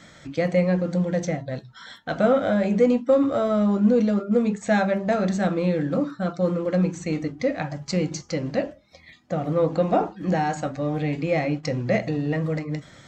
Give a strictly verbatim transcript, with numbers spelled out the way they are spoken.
തേങ്ങാക്കൊത്തും കൂടെ ചേർന്നല്ലോ. അപ്പോൾ ഇതിനിപ്പം ഒന്നുമില്ല, ഒന്ന് മിക്സ് ആവേണ്ട ഒരു സമയമേ ഉള്ളൂ. അപ്പോൾ ഒന്നും കൂടെ മിക്സ് ചെയ്തിട്ട് അടച്ചു വെച്ചിട്ടുണ്ട്. തുറന്ന് നോക്കുമ്പോൾ ഇതാ സംഭവം റെഡി ആയിട്ടുണ്ട്. എല്ലാം കൂടെ ഇങ്ങനെ